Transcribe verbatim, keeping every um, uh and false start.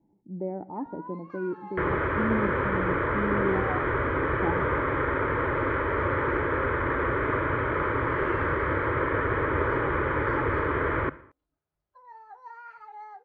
their office, and if they they refuse